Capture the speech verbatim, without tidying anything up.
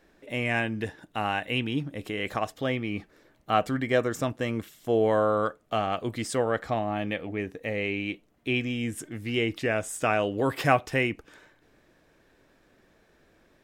and uh, Amy, aka Cosplay Me, uh, threw together something for uh, OkiSoraCon with a eighties V H S style workout tape.